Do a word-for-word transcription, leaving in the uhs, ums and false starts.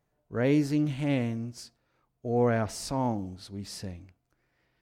raising hands or our songs we sing.